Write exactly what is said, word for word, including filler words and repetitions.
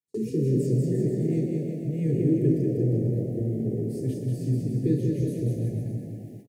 Не любит это, слышно, опять же, чувство.